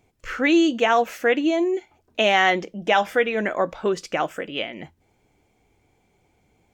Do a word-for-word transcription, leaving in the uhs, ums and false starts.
pre-Galfridian and Galfridian or post-Galfridian.